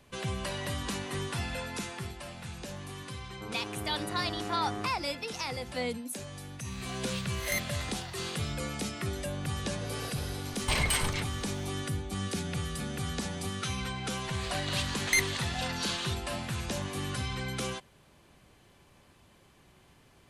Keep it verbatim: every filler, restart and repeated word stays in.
Next on Tiny Pop, Ella the elephant.